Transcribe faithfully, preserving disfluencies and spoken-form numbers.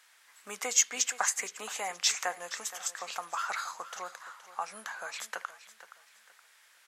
Мэдээж би ч бас тэднийхээ амжилтаар нулимс туслуулан бахархах өдрүүд олон тохиолддог.